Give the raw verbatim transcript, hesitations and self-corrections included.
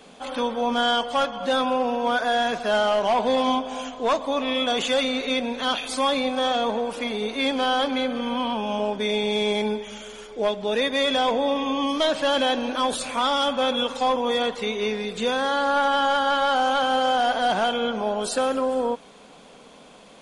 يكتب ما قدموا وآثارهم وكل شيء أحصيناه في إمام مبين واضرب لهم مثلا أصحاب القرية إذ جاءها المرسلون